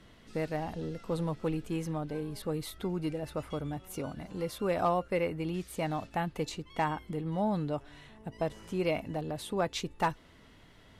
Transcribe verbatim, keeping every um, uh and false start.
per il cosmopolitismo dei suoi studi, della sua formazione. Le sue opere deliziano tante città del mondo, a partire dalla sua città